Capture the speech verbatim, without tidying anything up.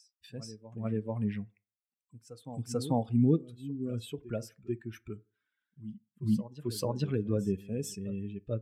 pour aller voir, pour aller voir les gens. Donc, que ça soit en, Donc, remote, ça soit en remote ou euh, sur place, dès que je peux. Oui, il faut, oui, sortir, faut sortir les doigts des fesses et j'ai pas